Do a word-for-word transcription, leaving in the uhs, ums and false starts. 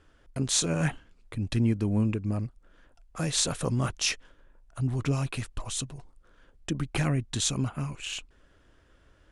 "And, sir," continued the wounded man, "I suffer much, and would like, if possible, to be carried to some house."